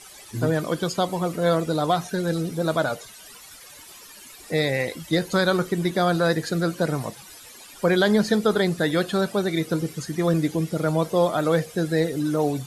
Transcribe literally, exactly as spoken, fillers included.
Uh-huh. Habían ocho sapos alrededor de la base del, del aparato. Eh, y estos eran los que indicaban la dirección del terremoto. Por el año ciento treinta y ocho después de Cristo, el dispositivo indicó un terremoto al oeste de Louisiana.